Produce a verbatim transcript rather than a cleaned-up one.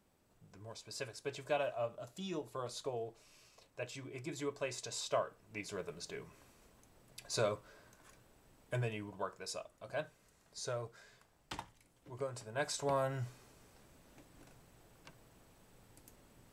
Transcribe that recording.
the more specifics, but you've got a, a feel for a skull that you, it gives you a place to start, these rhythms do. So, and then you would work this up, okay? So, we'll go into the next one.